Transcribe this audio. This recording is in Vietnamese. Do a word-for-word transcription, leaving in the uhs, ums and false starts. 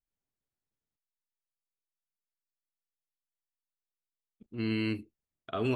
Ừm, ở ngoài